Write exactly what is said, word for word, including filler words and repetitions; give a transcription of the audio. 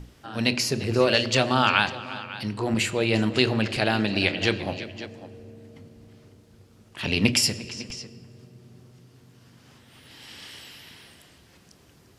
ونكسب هذول الجماعة، نقوم شوية ننطيهم الكلام اللي يعجبهم، خلي نكسب.